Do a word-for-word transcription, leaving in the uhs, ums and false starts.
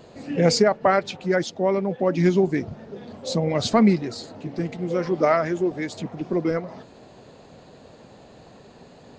Essa é a parte que a escola não pode resolver. São as famílias que têm que nos ajudar a resolver esse tipo de problema.